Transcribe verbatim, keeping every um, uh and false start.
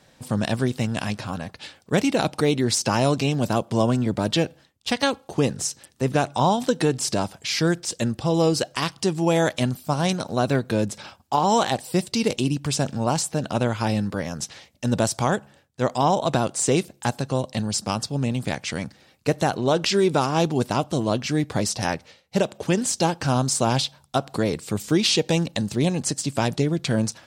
From everything iconic. Ready to upgrade your style game without blowing your budget? Check out Quince. They've got all the good stuff, shirts and polos, activewear, and fine leather goods, all at fifty to eighty percent less than other high-end brands. And the best part? They're all about safe, ethical, and responsible manufacturing. Get that luxury vibe without the luxury price tag. Hit up quince.com slash upgrade for free shipping and three sixty-five day returns